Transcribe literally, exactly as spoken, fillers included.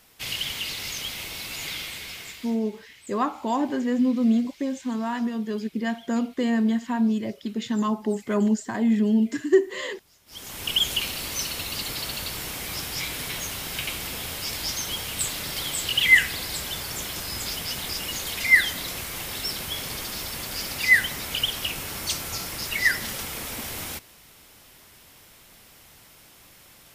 Tipo, eu acordo às vezes no domingo pensando, ai meu Deus, eu queria tanto ter a minha família aqui pra chamar o povo pra almoçar junto.